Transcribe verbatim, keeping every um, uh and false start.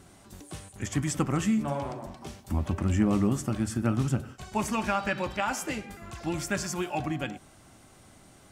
Ještě bys to prožil? No. No to prožíval dost, tak jestli tak dobře. Posloucháte podcasty? Pusťte si svůj oblíbený.